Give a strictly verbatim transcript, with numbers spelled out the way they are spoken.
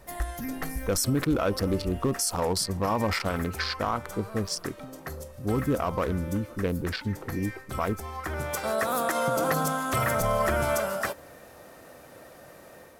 Das mittelalterliche Gutshaus war wahrscheinlich stark befestigt, wurde aber im Livländischen Krieg weit